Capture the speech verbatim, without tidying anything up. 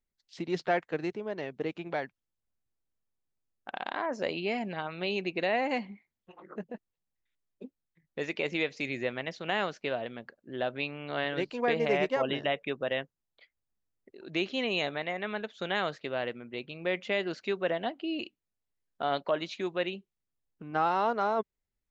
Series start कर दी थी मैंने, ब्रेकिंग बैड। हाँ सही है, नाम में ही दिख रहा है। वैसे कैसी वेब सीरीज है? मैंने सुना है उसके बारे में, लविंग उस ब्रेकिंग पे बैड नहीं है, देखी क्या आपने? कॉलेज लाइफ के ऊपर है। देखी नहीं है मैंने, है ना, मतलब सुना है उसके बारे में। ब्रेकिंग बैड शायद उसके ऊपर है ना, कि कॉलेज के ऊपर ही। ना ना,